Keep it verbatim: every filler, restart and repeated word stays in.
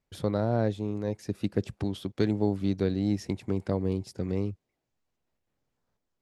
personagem, né? Que você fica, tipo, super envolvido ali, sentimentalmente também.